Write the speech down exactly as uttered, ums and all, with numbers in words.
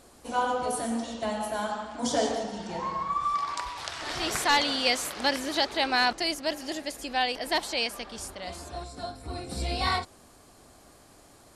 Festiwalu Piosenki i Tańca Muszelki Gigier. W tej sali jest bardzo duża trema, to jest bardzo duży festiwal i zawsze jest jakiś stres.